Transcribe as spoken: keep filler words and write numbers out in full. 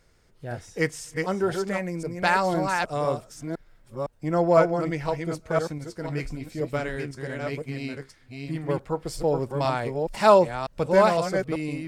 Yes. It's, it's understanding the balance of, you know what, let me help this person. It's going to make me feel better. It's going to make me be more purposeful with my health, but then also be